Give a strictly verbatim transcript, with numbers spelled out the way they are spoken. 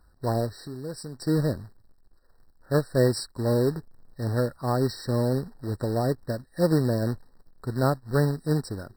while she listened to him. Her face glowed, and her eyes shone with a light that every man could not bring into them.